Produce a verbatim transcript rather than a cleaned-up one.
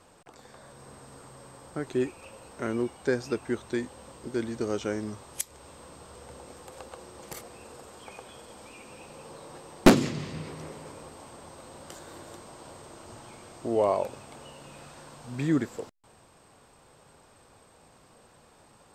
Ok, un autre test de pureté de l'hydrogène. Wow, beautiful.